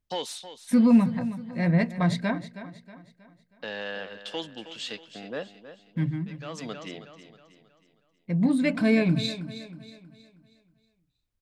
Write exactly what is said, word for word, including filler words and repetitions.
Toz. Sıvı mı? Evet. Başka? Ee, toz bulutu şeklinde Hı hı. ve gaz mı diyeyim? E, buz ve kayaymış.